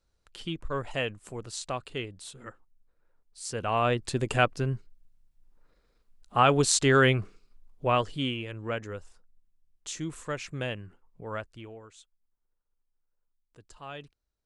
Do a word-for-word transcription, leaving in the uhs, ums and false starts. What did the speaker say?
"Keep her head for the stockade, sir," said I to the captain. I was steering, while he and Redruth, two fresh men, were at the oars. The tide